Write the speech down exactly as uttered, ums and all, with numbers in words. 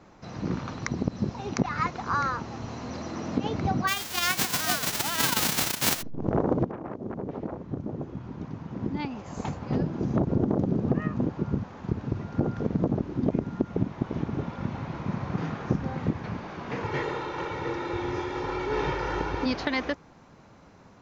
Take that off. Take the white dad off. Nice. You turn it this